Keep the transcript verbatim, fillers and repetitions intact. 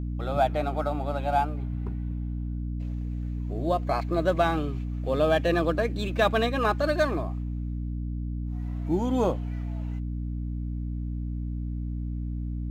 කොළ වැටෙනකොට මොකද කරන්නේ? ඌවා ප්‍රශ්නද බං? කොළ වැටෙනකොට කිරි කපන එක නතර කරනවා. ඌරුව